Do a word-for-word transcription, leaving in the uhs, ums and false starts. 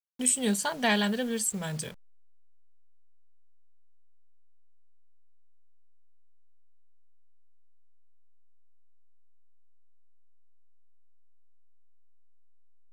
düşünüyorsan değerlendirebilirsin bence.